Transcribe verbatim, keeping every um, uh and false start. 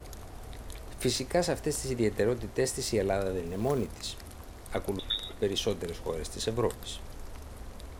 Φυσικά σε αυτές τις ιδιαιτερότητές της η Ελλάδα δεν είναι μόνη της. Ακολουθούν περισσότερες χώρες της Ευρώπης.